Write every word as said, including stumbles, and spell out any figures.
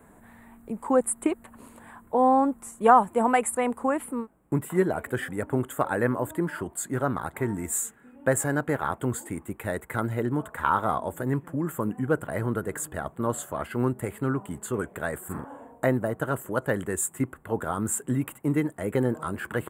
Ein kurzer Tipp. Und ja, die haben mir extrem geholfen. Und hier lag der Schwerpunkt vor allem auf dem Schutz ihrer Marke Liss. Bei seiner Beratungstätigkeit kann Helmut Karer auf einen Pool von über dreihundert Experten aus Forschung und Technologie zurückgreifen. Ein weiterer Vorteil des T I P-Programms liegt in den eigenen Ansprechpartnern